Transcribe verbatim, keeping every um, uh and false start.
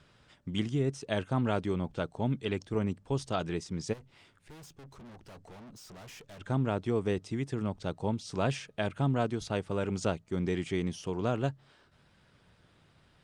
bilgi et erkam radyo nokta com elektronik posta adresimize, facebook nokta com slash erkam radyo ve twitter nokta com slash erkam radyo sayfalarımıza göndereceğiniz sorularla